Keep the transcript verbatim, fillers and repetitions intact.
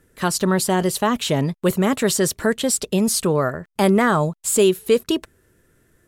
customer satisfaction with mattresses purchased in-store. And now, save fifty percent